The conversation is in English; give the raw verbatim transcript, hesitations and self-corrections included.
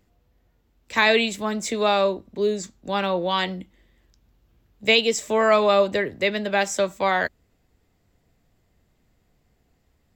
Coyotes one two oh, Blues one oh one. Vegas four oh oh. They're, they've been the best so far.